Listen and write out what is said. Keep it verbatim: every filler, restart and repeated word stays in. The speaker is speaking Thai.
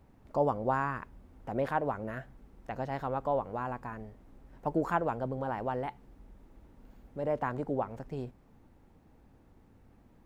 ก็หวังว่าแต่ไม่คาดหวังนะแต่ก็ใช้คำว่าก็หวังว่าละกันเพราะกูคาดหวังกับมึงมาหลายวันแล้วไม่ได้ตามที่กูหวังสักที